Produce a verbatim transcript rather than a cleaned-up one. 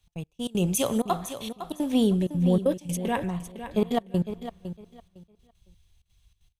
phải thi nếm rượu nữa. Nhưng vì mình muốn đốt cháy giai đoạn mà, thế nên là mình